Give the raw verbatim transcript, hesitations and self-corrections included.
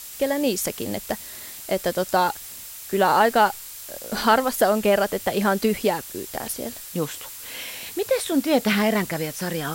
liikkeellä niissäkin, että, että tota, kyllä aika harvassa on kerrat, että ihan tyhjää pyytää siellä. Just. Miten sun tie tähän Eränkävijät-sarjaan